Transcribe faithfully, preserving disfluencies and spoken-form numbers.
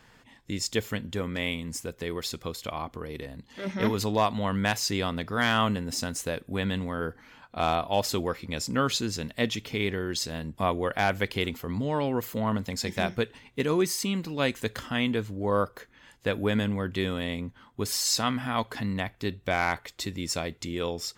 these different domains that they were supposed to operate in. Mm-hmm. It was a lot more messy on the ground in the sense that women were uh, also working as nurses and educators and uh, were advocating for moral reform and things like mm-hmm. that. But it always seemed like the kind of work that women were doing was somehow connected back to these ideals